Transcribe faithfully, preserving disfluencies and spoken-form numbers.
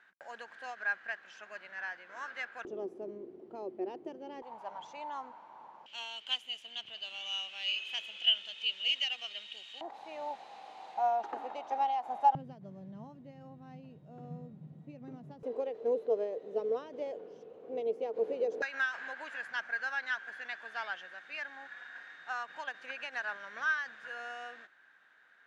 Od oktobra pretprošle godine radim ovdje. Počela sam kao operator da radim za mašinom. Kasnije sam napredovala, sad sam trenutno team lider, obavljam tu funkciju. Što se tiče mene, ja sam stvarno zadovoljna ovdje. Firma ima sasvim korektne uslove za mlade. Meni se jako sviđa što ima mogućnost napredovanja ako se neko zalaže za firmu. Kolektiv je generalno mlad.